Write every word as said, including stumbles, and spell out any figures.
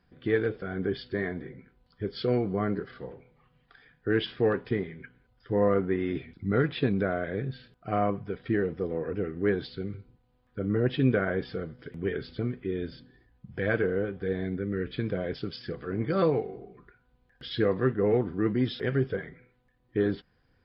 getteth understanding. It's so wonderful. Verse fourteen, for the merchandise of the fear of the Lord, or wisdom, the merchandise of wisdom is better than the merchandise of silver and gold. Silver, gold, rubies, everything is